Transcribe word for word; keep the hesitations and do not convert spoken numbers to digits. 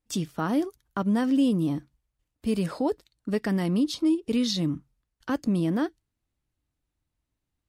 Ті-файл – обновление. Переход в экономичный режим. Отмена.